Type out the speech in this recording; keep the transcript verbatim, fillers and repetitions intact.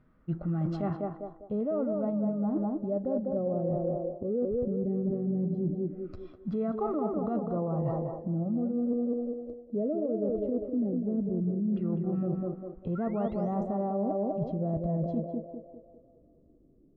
ekumakya era oluvannyuma yagaggawala olw'okutundanga amagi. Gye yakoma okugaggawala n'omululu yalowooza ku ky'okufuna zzaabu omulundi ogumu era bw'atyo n'asalawo ekibaata akitti.